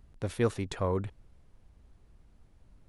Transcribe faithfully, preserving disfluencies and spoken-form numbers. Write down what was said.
The filthy toad.